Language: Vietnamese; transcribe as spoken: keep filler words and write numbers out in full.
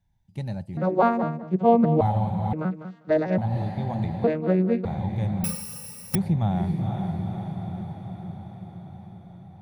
Cái này là chuyện đâu qua rồi, thì thôi mình qua rồi. Đây là em cái quan điểm của em với với à, ok. Trước khi mà